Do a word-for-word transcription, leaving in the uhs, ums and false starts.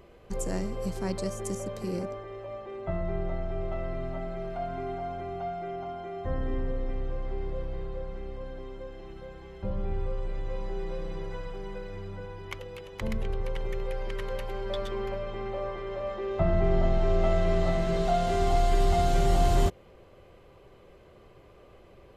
If I just disappeared.